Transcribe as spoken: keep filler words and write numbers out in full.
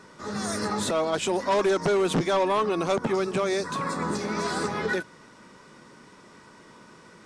So I shall audio boo as we go along and hope you enjoy it. If